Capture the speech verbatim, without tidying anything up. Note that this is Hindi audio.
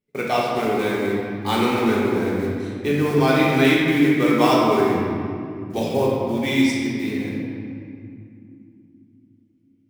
प्रकाशमय हो जाएंगे, आनंदमय हो जाएंगे। ये जो हमारी नई पीढ़ी बर्बाद हो रही है, बहुत बुरी स्थिति है।